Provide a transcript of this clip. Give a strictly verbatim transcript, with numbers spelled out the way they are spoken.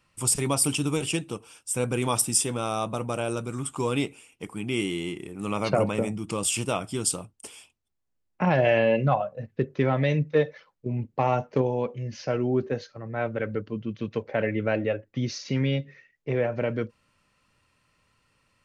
fosse rimasto al cento per cento sarebbe rimasto insieme a Barbarella Berlusconi e quindi non avrebbero mai certo. venduto la società, chi lo sa. Eh, no, effettivamente un pato in salute, secondo me, avrebbe potuto toccare livelli altissimi e avrebbe